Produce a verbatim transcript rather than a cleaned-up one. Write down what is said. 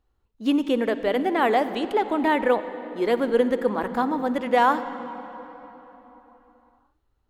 இன்னைக்கு என்னோட பிறந்த நாளை வீட்ல கொண்டாடுறோம். இரவு விருந்துக்கு மறக்காம வந்துடுடா.